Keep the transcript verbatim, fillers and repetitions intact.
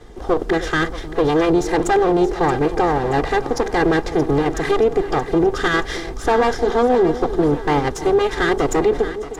พบนะคะแต่ยังไงดิฉันจะลงรีพอร์ตไว้ก่อนแล้วถ้าผู้จัดการมาถึงเนี่ยจะให้รีบติดต่อคุณลูกค้าทราบว่าคือห้องหนึ่งหกหนึ่งแปดใช่ไหมคะแต่จะรีบ